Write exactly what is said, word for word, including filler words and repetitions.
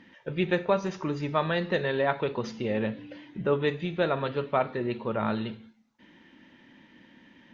Vive quasi esclusivamente nelle acque costiere, dove vive la maggior parte dei coralli.